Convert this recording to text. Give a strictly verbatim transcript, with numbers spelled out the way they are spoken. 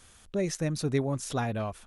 Place them so they won't slide off.